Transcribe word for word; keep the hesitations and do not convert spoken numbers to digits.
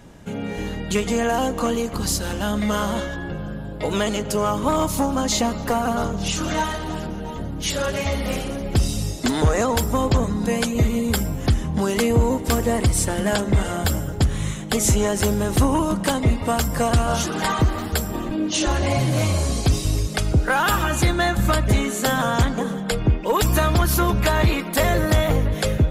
Jiji lako liko salama, umenitoa hofu mashaka. Moyo upo Bombay, mwili upo Dar es Salaam, hisia zimevuka mipaka. Raha zimefatizana, utamu sukari tele.